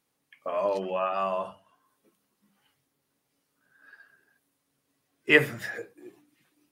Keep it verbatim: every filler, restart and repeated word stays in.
Oh, wow. If